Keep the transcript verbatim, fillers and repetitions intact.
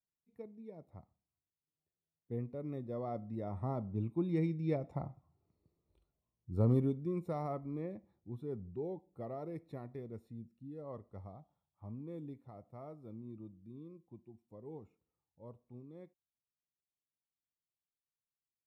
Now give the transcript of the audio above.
कर दिया था? पेंटर ने जवाब दिया, हाँ बिल्कुल यही दिया था। ज़मीरुद्दीन साहब ने उसे दो करारे चांटे रसीद किए और कहा, हमने लिखा था ज़मीरुद्दीन कुतुब फरोश और तूने